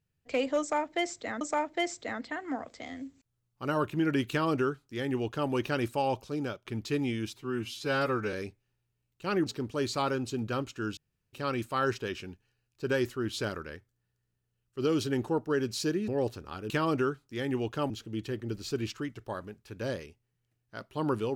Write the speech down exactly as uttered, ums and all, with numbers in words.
Cahill's office, down, office, downtown Morrilton. On our community calendar, the annual Conway County Fall Cleanup continues through Saturday. Counties can place items in dumpsters at the county fire station today through Saturday. For those in incorporated cities, Morrilton item calendar, the annual comes can be taken to the city street department today. At Plumerville,